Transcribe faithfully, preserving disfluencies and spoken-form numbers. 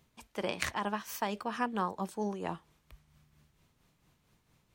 Edrych ar fathau gwahanol o fwlio.